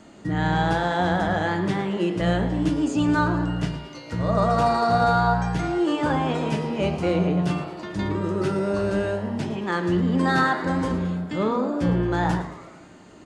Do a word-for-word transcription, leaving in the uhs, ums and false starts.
長い旅路の恋を得て船が港に止まった